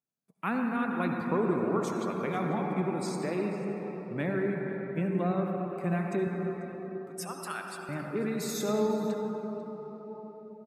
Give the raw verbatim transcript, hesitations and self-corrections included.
I'm not like pro-divorce or something. I want people to stay married, in love, connected. But sometimes, man, it is so